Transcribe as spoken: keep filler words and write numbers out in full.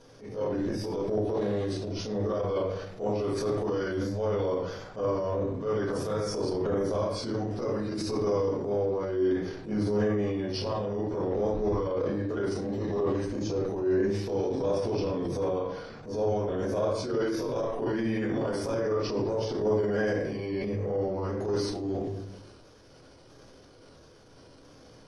bih isto da pohvalim i Skupštinu grada Požarevca koja je izdvojila velika sredstva za organizaciju. Htio bih isto da izdvojim i članovi upravnog odbora i predsjednik Igora Ristića koji je isto zaslužan za ovu organizaciju, a isto tako i moji saigrači od prošle godine koji su